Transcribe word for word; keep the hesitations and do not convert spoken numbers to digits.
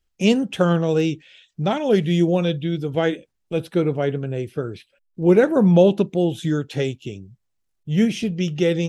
internally, not only do you want to do the vit, let's go to vitamin A first. Whatever multiples you're taking, you should be getting